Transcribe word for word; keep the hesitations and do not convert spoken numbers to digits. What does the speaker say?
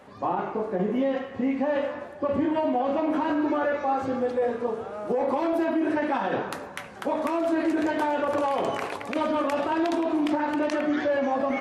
बात तो कह दिए, ठीक है, तो फिर वो मौजम खान तुम्हारे पास मिले तो वो कौन से फिरके का है? वो कौन से फिरके का है बतलाओ? वो जो रतालू को तुम साथ लेके पीते हैं मौजम